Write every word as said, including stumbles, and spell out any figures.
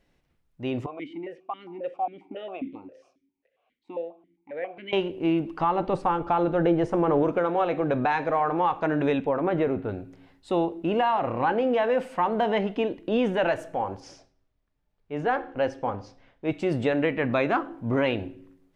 The information is passed in the form of nerve impulse. So వెంటనే ఈ కాళ్ళతో కాళ్ళతో ఏం చేస్తాం మనం ఉరకడమో లేకుంటే బ్యాక్ రావడమో అక్కడ నుండి వెళ్ళిపోవడమో జరుగుతుంది. సో ఇలా running away from the vehicle is the response is the response which is generated by the brain.